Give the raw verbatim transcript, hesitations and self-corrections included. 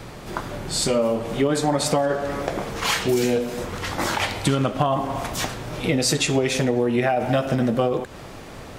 So you always want to start with doing the pump in a situation where you have nothing in the boat.